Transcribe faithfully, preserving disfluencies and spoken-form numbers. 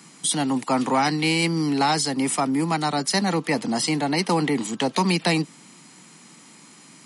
sy nanomboka androany milaza ny efa mio manara-tsaina ireo mpiadina sendranay tao andrenivohitra tao mitainy